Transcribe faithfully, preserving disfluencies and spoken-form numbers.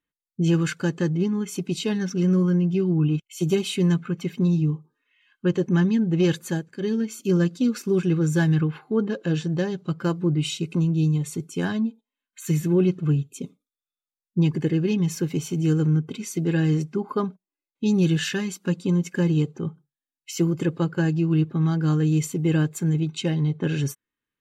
Девушка отодвинулась и печально взглянула на Геули, сидящую напротив нее. В этот момент дверца открылась, и лакей услужливо замер у входа, ожидая, пока будущая княгиня Сатиани соизволит выйти. Некоторое время Софья сидела внутри, собираясь с духом и не решаясь покинуть карету. Все утро, пока Геули помогала ей собираться на венчальное торжество,